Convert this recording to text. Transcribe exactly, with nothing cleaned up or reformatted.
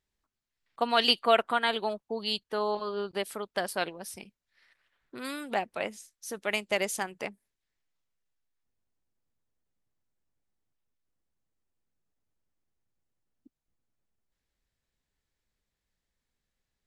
Como licor con algún juguito de frutas o algo así. Mm, vea pues, súper interesante.